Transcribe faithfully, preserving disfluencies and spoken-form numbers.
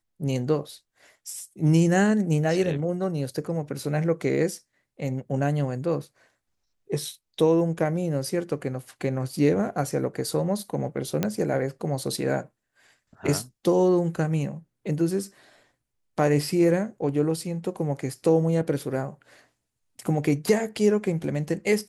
ni en dos. S- Ni nada, ni nadie en el Sí, mundo, ni usted como persona es lo que es en un año o en dos. Es todo un camino, ¿cierto? Que nos, que nos lleva hacia lo que somos como personas y a la vez como sociedad. ajá, Es todo un camino. Entonces, pareciera, o yo lo siento como que es todo muy apresurado, como que ya quiero que implementen esto